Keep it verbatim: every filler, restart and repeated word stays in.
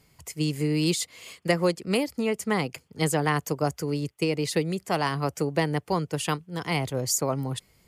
vívő is, de hogy miért nyílt meg ez a látogatói tér, és hogy mi található benne pontosan, na erről szól most.